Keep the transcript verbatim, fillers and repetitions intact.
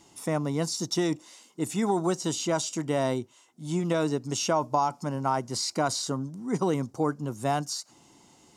Family Institute. If you were with us yesterday, you know that Michelle Bachmann and I discussed some really important events